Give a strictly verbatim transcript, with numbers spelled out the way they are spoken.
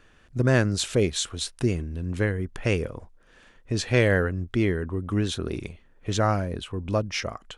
The man's face was thin and very pale. His hair and beard were grizzly. His eyes were bloodshot.